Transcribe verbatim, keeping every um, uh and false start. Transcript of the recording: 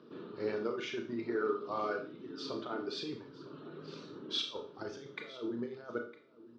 and those should be here uh, sometime this evening. So I think uh, we may have an